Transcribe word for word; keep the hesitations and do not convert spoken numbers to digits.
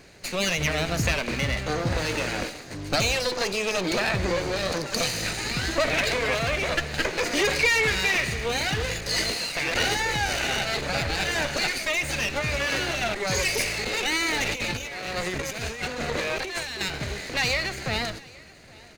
Floating, you're almost at a minute. Oh my god. You look like you're gonna gag right now. Really? You got your face. What? Put your face in it. No, you're just fat.